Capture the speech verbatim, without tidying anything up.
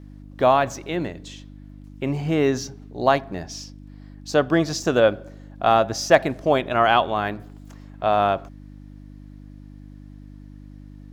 God's image, in His likeness. So that brings us to the, uh, the second point in our outline. Uh,